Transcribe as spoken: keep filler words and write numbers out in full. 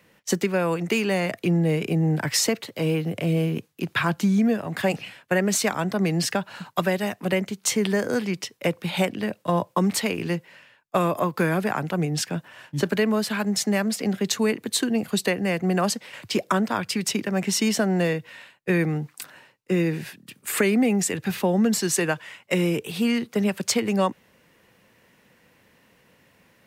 Så det var jo en del af en, en accept af, af et paradigme omkring, hvordan man ser andre mennesker, og hvad der, hvordan det er tilladeligt at behandle og omtale og, og gøre ved andre mennesker. Mm. Så på den måde så har den nærmest en rituel betydning, krystalnatten, men også de andre aktiviteter. Man kan sige sådan øh, øh, øh, framings eller performances, eller øh, hele den her fortælling om,